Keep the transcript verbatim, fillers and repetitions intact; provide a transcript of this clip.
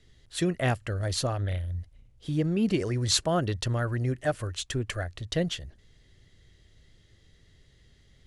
Soon after I saw a man, he immediately responded to my renewed efforts to attract attention.